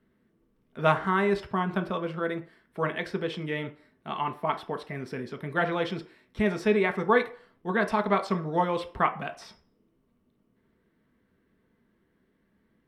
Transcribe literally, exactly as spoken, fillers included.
the highest primetime television rating for an exhibition game uh, on Fox Sports Kansas City. So congratulations, Kansas City. After the break, we're going to talk about some Royals prop bets.